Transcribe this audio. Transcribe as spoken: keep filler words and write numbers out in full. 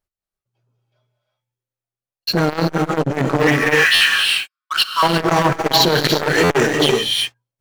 So one of the great issues was calling off the secular age.